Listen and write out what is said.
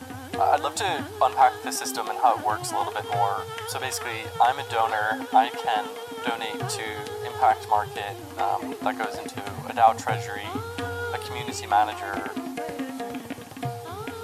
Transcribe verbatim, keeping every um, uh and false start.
I'd love to unpack the system and how it works a little bit more. So basically, I'm a donor. I can donate to Impact Market. Um, that goes into a DAO treasury, a community manager,